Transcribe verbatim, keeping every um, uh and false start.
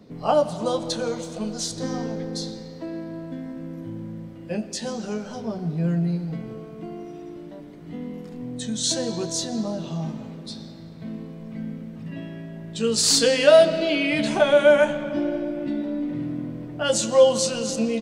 I've loved her from the start, and tell her how I'm yearning to say what's in my heart. Just say I need her as roses need